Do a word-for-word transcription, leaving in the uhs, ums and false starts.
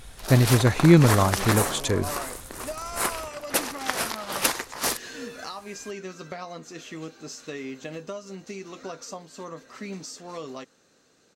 then it is a human life he looks to. Obviously there's a balance issue with the stage, and it does indeed look like some sort of cream swirl like